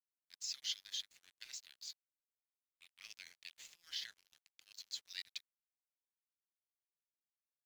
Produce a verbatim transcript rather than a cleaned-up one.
Social issue for investors. Meanwhile, there have been four shareholder proposals related to